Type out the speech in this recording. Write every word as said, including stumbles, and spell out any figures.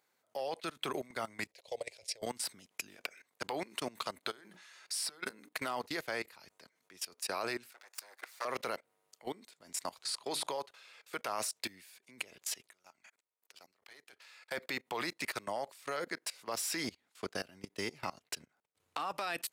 oder der Umgang mit Kommunikationsmitteln üben. Der Bund und Kantone sollen genau diese Fähigkeiten bei Sozialhilfebezügern fördern und, wenn es nach der SKOS geht, für das tief in Geldsäcke langen. Sandra Peter hat bei Politikern nachgefragt, was sie von dieser Idee halten. Arbeit